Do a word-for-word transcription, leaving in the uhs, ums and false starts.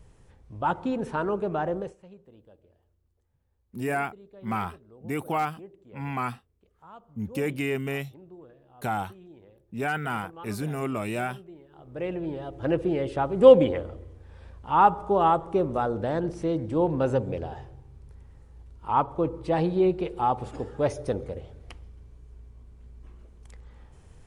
बाकी इंसानों के बारे में सही तरीका क्या है? Ya ma dịkwa mma nke ga-eme ka ya na ezinụlọ ya Barelvi हैं, आप हनफी हैं, शाफी जो भी हैं, आपको आपके वालिदैन से जो मज़हब मिला है आपको चाहिए कि आप उसको क्वेश्चन करें।